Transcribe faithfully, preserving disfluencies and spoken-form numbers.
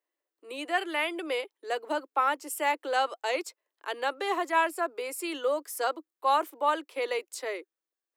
नीदरलैंडमे लगभग पाँच सए क्लब अछि आ नब्बे हजार सँ बेसी लोकसभ कॉर्फबॉल खेलैत छै।